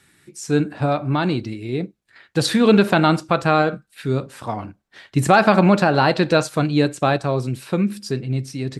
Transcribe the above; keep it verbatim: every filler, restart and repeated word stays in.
her money punkt de, das führende Finanzportal für Frauen. Die zweifache Mutter leitet das von ihr zweitausendfünfzehn initiierte